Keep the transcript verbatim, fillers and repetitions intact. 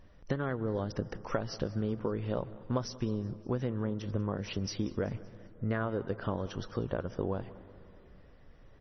Then I realized that the crest of Maybury Hill must be in, within range of the Martian's heat ray, now that the college was cleared out of the way.